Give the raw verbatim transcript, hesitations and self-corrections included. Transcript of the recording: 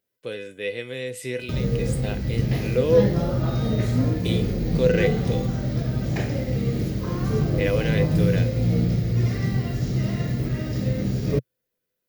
Pues déjeme decirle que está en lo incorrecto. Era Buenaventura.